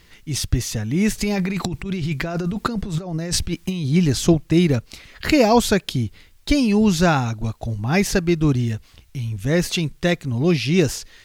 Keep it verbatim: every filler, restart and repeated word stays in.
especialista em agricultura irrigada do campus da Unesp em Ilha Solteira, realça que quem usa a água com mais sabedoria e investe em tecnologias